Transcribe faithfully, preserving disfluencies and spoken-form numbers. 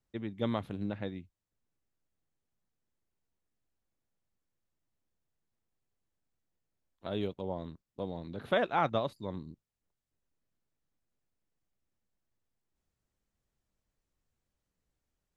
ايه بيتجمع في الناحيه دي؟ ايوه طبعا طبعا، ده كفايه القعده اصلا.